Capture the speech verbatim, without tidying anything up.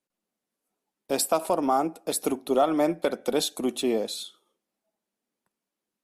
Està format estructuralment per tres crugies.